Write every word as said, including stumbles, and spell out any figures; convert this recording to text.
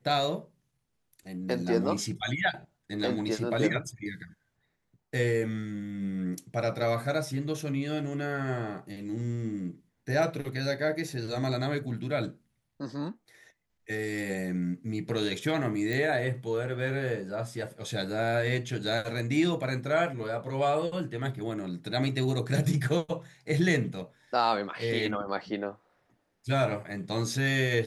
Estado, en la Entiendo, municipalidad. En la entiendo, municipalidad entiendo. sería acá. Em, para trabajar haciendo sonido en una, en un teatro que hay acá que se llama La Nave Cultural. Ujú. Eh, mi proyección o mi idea es poder ver, eh, ya si, o sea, ya he hecho, ya he rendido para entrar, lo he aprobado. El tema es que, bueno, el trámite burocrático es lento. Ah, me Eh, imagino, me imagino. claro, entonces